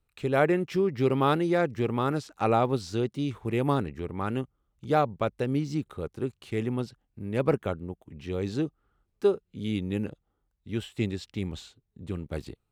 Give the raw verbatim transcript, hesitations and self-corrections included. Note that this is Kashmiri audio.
کھلاڑٮ۪ن چھُ جُرمانہٕ یا جُرمانَس علاوٕ ذٲتی ہُریمانہٕ جُرمانہٕ یا بدتعمیٖزی خٲطرٕ کھیلہِ منٛز نٮ۪بر کڑنُک جٲیزٕ تہٕ یِیہِ نِنہٕ یُس تہنٛدِس ٹیمس دِیُن پزِ۔